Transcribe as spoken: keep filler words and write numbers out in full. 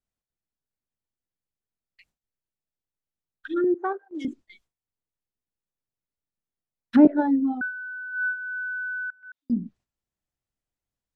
ああ、そうなんですね。はいはいはい。うん。